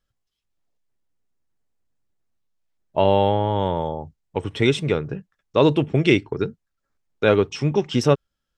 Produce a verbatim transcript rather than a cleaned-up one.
어, 어, 그거 되게 신기한데? 나도 또 본 게 있거든? 내가 그 중국 기사